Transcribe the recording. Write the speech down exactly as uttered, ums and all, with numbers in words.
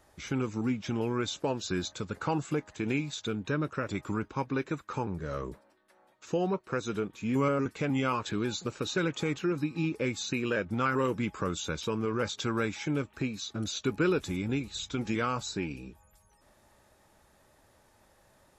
of regional responses to the conflict in Eastern Democratic Republic of Congo. Former President Uhuru Kenyatta is the facilitator of the E A C-led Nairobi process on the restoration of peace and stability in Eastern D R C.